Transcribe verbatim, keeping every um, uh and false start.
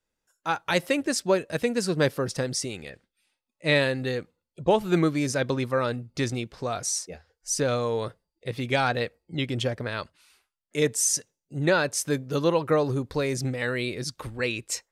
I, I think this what I think this was my first time seeing it, and uh, both of the movies I believe are on Disney Plus. Yeah. So if you got it, you can check them out. It's nuts. The the little girl who plays Mary is great.